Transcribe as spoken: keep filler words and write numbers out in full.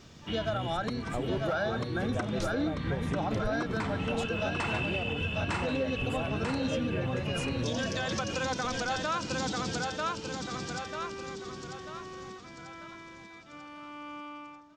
कि अगर हमारी नहीं सुनी भाई तो हम जो है बच्चों को के लिए एक कबर खुद रही इसी में रहते हैं। इसने टाइल पत्थर का काम करा था पत्थर का काम करा था पत्थर का काम करा था